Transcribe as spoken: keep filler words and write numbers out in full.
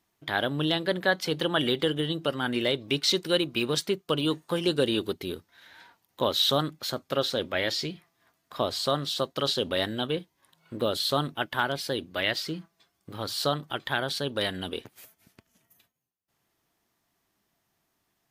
अठारह मूल्याङ्कनका क्षेत्रमा letter grading प्रणालीलाई विकसित गरी व्यवस्थित प्रयोग कहिले गरिएको थियो? क सन् सत्र सय बयासी, ख सन् सत्र सय बयानब्बे, ग सन् अठारह सय बयासी, घ सन् अठारह सय बयानब्बे।